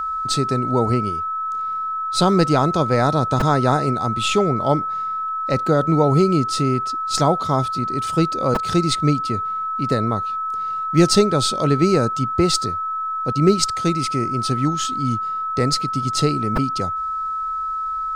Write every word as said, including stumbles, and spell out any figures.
til Den Uafhængige. Sammen med de andre værter, der har jeg en ambition om at gøre Den Uafhængige til et slagkraftigt, et frit og et kritisk medie i Danmark. Vi har tænkt os at levere de bedste og de mest kritiske interviews i danske digitale medier.